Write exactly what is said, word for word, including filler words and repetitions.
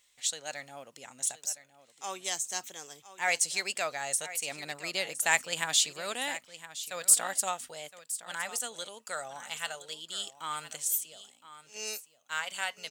actually let her know it'll be on this episode. Oh, yes, definitely. Oh, All right, yes, so here we go, guys. Let's right, see. So I'm going to read it exactly how she wrote it. Exactly how she so it starts it. off with, so starts when I was a little girl, I had a lady on the ceiling. I'd had an